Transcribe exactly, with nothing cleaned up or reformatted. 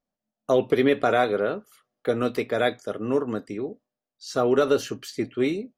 El primer paràgraf, que no té caràcter normatiu, s'haurà de substituir